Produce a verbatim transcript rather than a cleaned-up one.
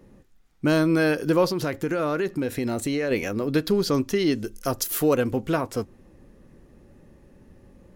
Men det var som sagt rörigt med finansieringen och det tog sån tid att få den på plats.